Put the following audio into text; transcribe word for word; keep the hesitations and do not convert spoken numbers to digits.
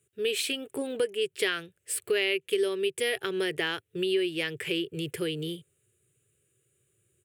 ꯃꯤꯁꯤꯡ ꯀꯨꯡꯕꯒꯤ ꯆꯥꯡ square kilometre ꯑꯃꯗ ꯃꯤꯑꯣꯏ ꯌꯥꯡꯈꯩ ꯅꯤꯊꯣꯢꯅꯤ꯫